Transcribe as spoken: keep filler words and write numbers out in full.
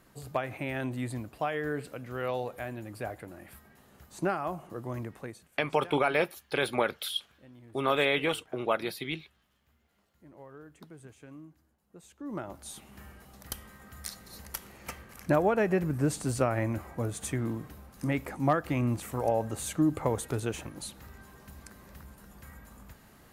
by hand using the pliers, a drill, and an X-Acto knife. So now we're going to place it. En Portugalete, tres muertos. Uno de ellos, un guardia civil. In order to position the screw mounts. Now what I did with this design was to make markings for all the screw post positions.